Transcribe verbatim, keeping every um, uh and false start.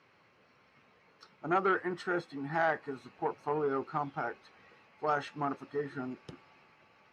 Another interesting hack is the Portfolio Compact Flash modification.